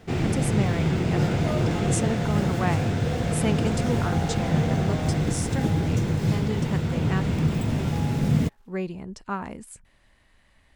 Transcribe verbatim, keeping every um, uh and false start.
Princess Mary, on the other hand, instead of going away, sank into an armchair and looked sternly and intently at him. Radiant eyes.